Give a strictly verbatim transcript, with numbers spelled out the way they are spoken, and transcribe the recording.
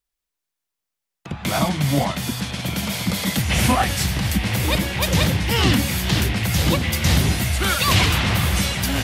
Round one. Fight!